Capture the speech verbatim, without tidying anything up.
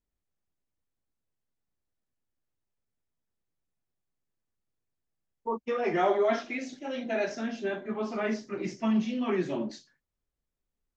Pô, que legal. E eu acho que isso que é interessante, né? Porque você vai exp- expandindo horizontes.